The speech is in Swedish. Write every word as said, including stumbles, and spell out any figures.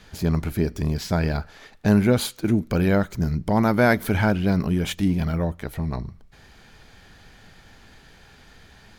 Genom profeten Jesaja: en röst ropar i öknen, bana väg för Herren och gör stigarna raka från dem.